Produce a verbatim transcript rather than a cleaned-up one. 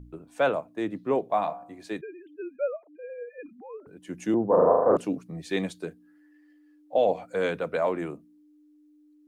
falder. Det er de blå bar, I kan se. tyve tyve var tolv tusind i seneste år, øh, der blev aflivet.